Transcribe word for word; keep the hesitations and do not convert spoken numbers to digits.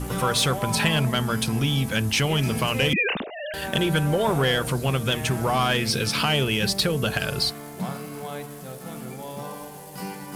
for a Serpent's Hand member to leave and join the Foundation, and even more rare for one of them to rise as highly as Tilda has.